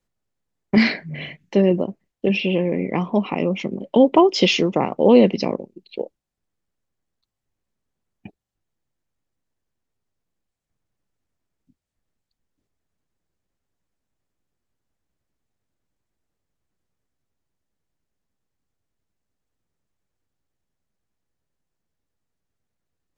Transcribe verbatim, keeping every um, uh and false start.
对的，就是然后还有什么欧包，其实软欧也比较容易做。